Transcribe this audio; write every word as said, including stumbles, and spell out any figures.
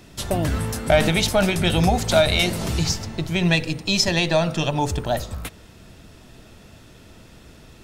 Uh, the wishbone will be removed, so it, it will make it easily done to remove the breast.